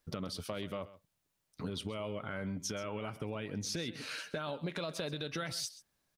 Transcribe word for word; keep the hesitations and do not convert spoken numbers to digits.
done us a favour as well, and uh, we'll have to wait and see. Now, Mikel Arteta did address